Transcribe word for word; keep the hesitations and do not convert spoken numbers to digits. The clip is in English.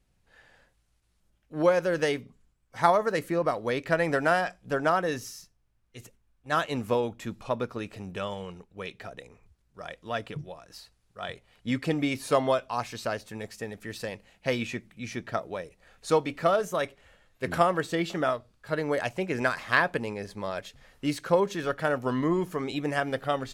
whether they, however they feel about weight cutting, they're not, they're not as, it's not in vogue to publicly condone weight cutting, right? Like it was, right? You can be somewhat ostracized to an extent if you're saying, hey, you should, you should cut weight. So because like the conversation about cutting weight, I think, is not happening as much, these coaches are kind of removed from even having the conversation